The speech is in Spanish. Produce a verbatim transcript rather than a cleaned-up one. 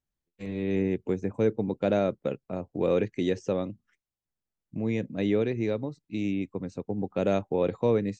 eh, pues dejó de convocar a, per- a jugadores que ya estaban muy mayores, digamos, y comenzó a convocar a jugadores jóvenes.